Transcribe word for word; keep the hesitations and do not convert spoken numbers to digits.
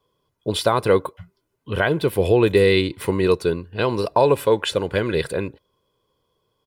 ontstaat er ook ruimte voor Holiday, voor Middleton. Hè, omdat alle focus dan op hem ligt. En